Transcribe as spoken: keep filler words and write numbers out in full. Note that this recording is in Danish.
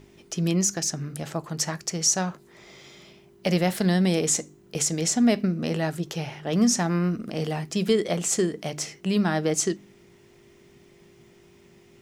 de mennesker, som jeg får kontakt til, så er det i hvert fald noget med, at jeg sms'er med dem, eller vi kan ringe sammen, eller de ved altid, at lige meget hvad tid